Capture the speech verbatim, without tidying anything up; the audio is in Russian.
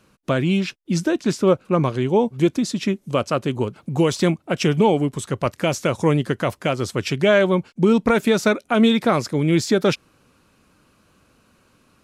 Париж. Издательство «Ла-Марио», две тысячи двадцатый год. Гостем очередного выпуска подкаста «Хроника Кавказа» с Вачигаевым был профессор Американского университета